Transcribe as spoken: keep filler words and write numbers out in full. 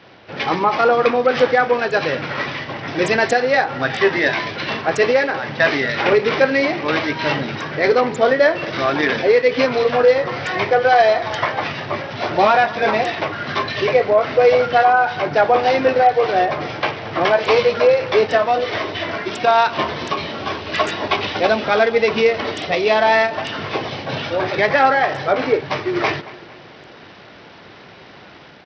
अम्मा काला और मोबाइल पे क्या बोलना चाहते हैं? मेडिसिन अच्छा दिया? अच्छे दिया। अच्छा दिया ना? अच्छा दिया। कोई दिक्कत नहीं है? कोई दिक्कत नहीं, एकदम सॉलिड है। सॉलिड है। ये देखिए मुड़मुड़े निकल रहा है महाराष्ट्र में, ठीक है। बहुत कोई सारा चावल नहीं मिल रहा है बोल रहा है, मगर ये देखिए ये चावल इसका एकदम कलर भी देखिए सही आ रहा है। तो कैसा हो रहा है भाभी जी?